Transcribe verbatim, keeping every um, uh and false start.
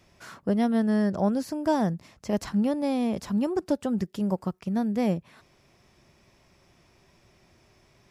왜냐면은 어느 순간 제가 작년에, 작년부터 좀 느낀 것 같긴 한데